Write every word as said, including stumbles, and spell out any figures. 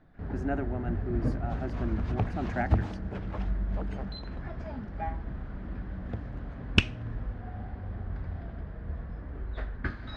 There's another woman whose uh, husband works on tractors.